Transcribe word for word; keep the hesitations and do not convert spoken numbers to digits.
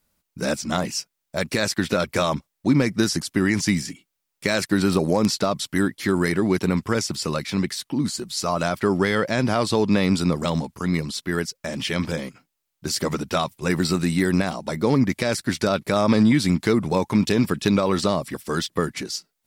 That's nice. At Caskers dot com, we make this experience easy. Caskers is a one-stop spirit curator with an impressive selection of exclusive, sought-after, rare, and household names in the realm of premium spirits and champagne. Discover the top flavors of the year now by going to Caskers dot com and using code welcome ten for ten dollars off your first purchase.